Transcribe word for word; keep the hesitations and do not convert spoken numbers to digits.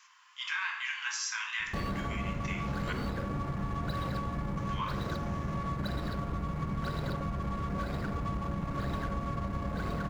You don't necessarily have to do anything. What?